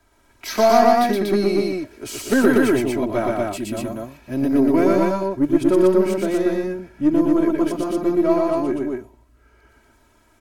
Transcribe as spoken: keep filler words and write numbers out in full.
try to be spiritual about it, you know. And then, well, we just don't understand, you know, when it's not going to be God's will.